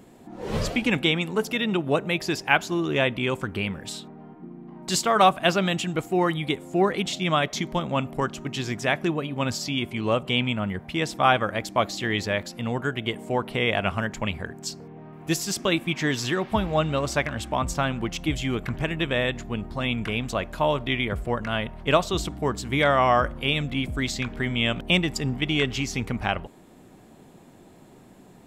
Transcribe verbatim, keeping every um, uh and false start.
Speaking of gaming, let's get into what makes this absolutely ideal for gamers. To start off, as I mentioned before, you get four H D M I two point one ports, which is exactly what you want to see if you love gaming on your P S five or Xbox Series X in order to get four K at one hundred twenty hertz. This display features zero point one millisecond response time, which gives you a competitive edge when playing games like Call of Duty or Fortnite. It also supports V R R, A M D FreeSync Premium, and it's NVIDIA G-Sync compatible.